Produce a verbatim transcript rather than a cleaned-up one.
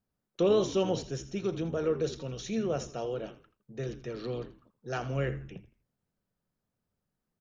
Todos somos testigos de un valor desconocido hasta ahora, del terror, la muerte.